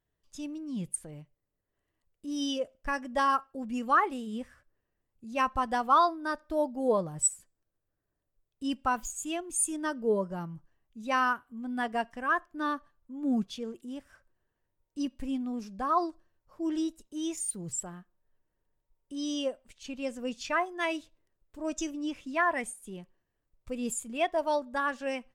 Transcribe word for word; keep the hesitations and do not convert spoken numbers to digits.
темницы. И когда убивали их, я подавал на то голос. И по всем синагогам я многократно мучил их и принуждал хулить Иисуса. И в чрезвычайной против них ярости преследовал даже